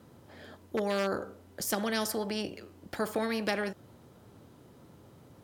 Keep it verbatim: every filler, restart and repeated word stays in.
or someone else will be performing better.